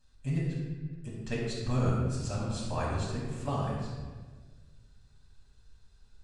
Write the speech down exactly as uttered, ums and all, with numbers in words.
In it, it takes birds as our spiders take flies.